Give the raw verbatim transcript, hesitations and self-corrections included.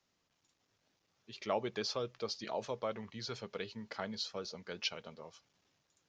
Ich glaube deshalb, dass die Aufarbeitung dieser Verbrechen keinesfalls am Geld scheitern darf.